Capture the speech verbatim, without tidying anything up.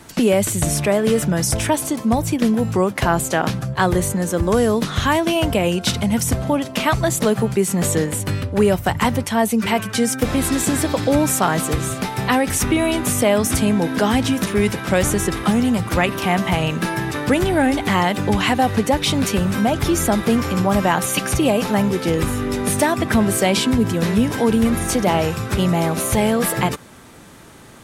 S B S is Australia's most trusted multilingual broadcaster. Our listeners are loyal, highly engaged and have supported countless local businesses. We offer advertising packages for businesses of all sizes. Our experienced sales team will guide you through the process of owning a great campaign. Bring your own ad or have our production team make you something in one of our sixty-eight languages. Start the conversation with your new audience today. Email sales at